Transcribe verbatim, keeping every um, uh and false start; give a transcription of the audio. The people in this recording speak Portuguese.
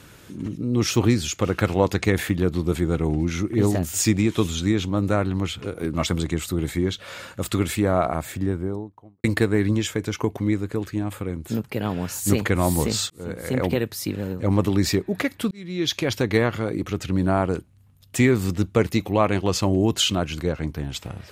nos sorrisos para Carlota, que é a filha do David Araújo. Ele Exato. decidia todos os dias mandar-lhe umas... Nós temos aqui as fotografias. A fotografia à, à filha dele com brincadeirinhas feitas com a comida que ele tinha à frente. No pequeno almoço. No sim, pequeno almoço. Sim, sim. É, sempre é que era possível. É uma delícia. O que é que tu dirias que esta guerra, e para terminar, teve de particular em relação a outros cenários de guerra em que tem estado?